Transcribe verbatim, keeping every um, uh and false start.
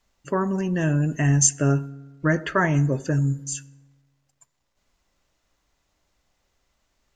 Formerly known as the Red Triangle Films.